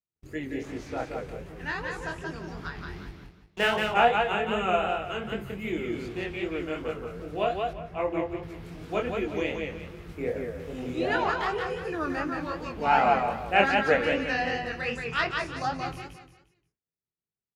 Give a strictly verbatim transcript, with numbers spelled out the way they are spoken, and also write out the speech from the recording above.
Previously sucked. And I was sucking a lot. Now, I, I'm, uh, I'm confused, if you remember. What are we, what did we win here? You know, I don't even remember what we won. Wow, that's great. The, the race. I just love it.